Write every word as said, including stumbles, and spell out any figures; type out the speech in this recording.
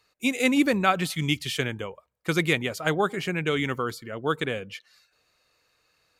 and even not just unique to Shenandoah. Because again, yes, I work at Shenandoah University. I work at Edge.